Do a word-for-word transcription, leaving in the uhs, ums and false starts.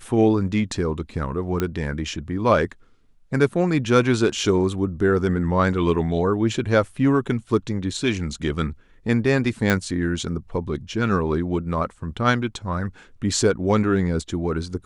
full and detailed account of what a dandy should be like, and if only judges at shows would bear them in mind a little more, we should have fewer conflicting decisions given, and dandy fanciers and the public generally would not from time to time be set wondering as to what is the